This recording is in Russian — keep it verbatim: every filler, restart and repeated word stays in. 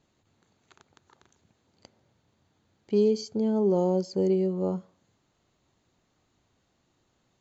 песня лазарева